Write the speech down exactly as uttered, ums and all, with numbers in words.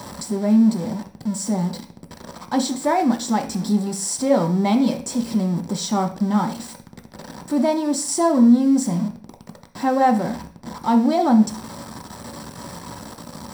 to the reindeer and said, "I should very much like to give you still many a tickling with the sharp knife, for then you are so amusing. However, I will untie